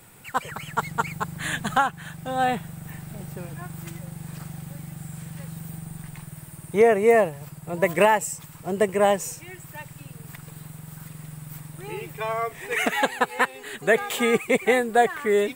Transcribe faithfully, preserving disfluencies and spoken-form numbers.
Oj. Here, here, on the grass, on the grass. Here's the king. He comes the king, the king, the queen.